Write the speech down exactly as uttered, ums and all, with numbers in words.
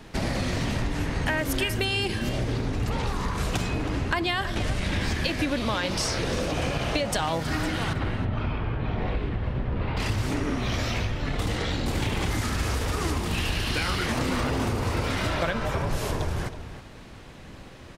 Uh, excuse me. Anya, if you wouldn't mind, be a doll. Got him.